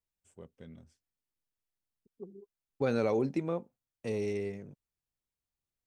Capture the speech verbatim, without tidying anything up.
Fue apenas. Bueno, la última, eh,